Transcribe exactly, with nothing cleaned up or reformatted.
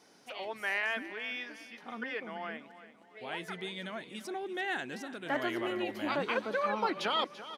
It's old man, please. He's pretty annoying. Why is he being annoying? He's an old man. There's nothing annoying about an old man. I'm doing my job.